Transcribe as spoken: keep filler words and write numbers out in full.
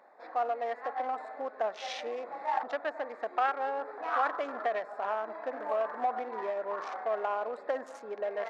Școala este cunoscută și începe să li se pară foarte interesant când văd mobilierul școlar, ustensilele